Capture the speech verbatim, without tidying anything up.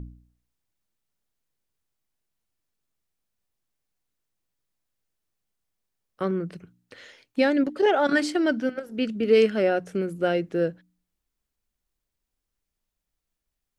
Anladım. Yani bu kadar anlaşamadığınız bir birey hayatınızdaydı.